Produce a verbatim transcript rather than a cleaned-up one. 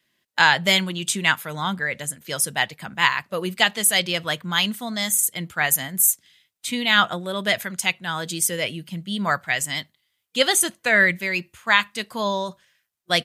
uh, then when you tune out for longer, it doesn't feel so bad to come back. But we've got this idea of like mindfulness and presence. Tune out a little bit from technology so that you can be more present. Give us a third very practical, like